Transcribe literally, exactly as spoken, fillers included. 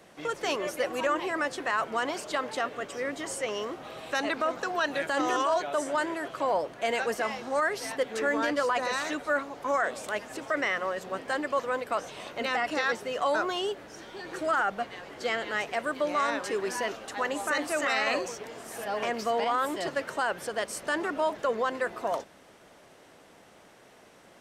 Two things that we don't hear much about. One is Jump Jump, which we were just singing. Thunderbolt the Wonder Colt. Thunderbolt the Wonder Colt. And it was a horse that turned into like that. a super horse, like Superman is what Thunderbolt the Wonder Colt. In now, fact, Cap it was the only oh. club Janet and I ever belonged yeah, to. We sent twenty-five cents so and expensive. belonged to the club. So that's Thunderbolt the Wonder Colt.